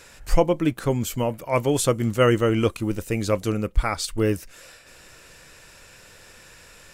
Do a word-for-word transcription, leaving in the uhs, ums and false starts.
probably comes from, I've, I've also been very, very lucky with the things I've done in the past with